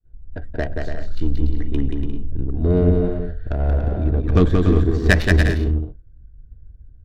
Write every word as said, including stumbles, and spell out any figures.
affects G D P. And the more, uh, you know, closer to a recession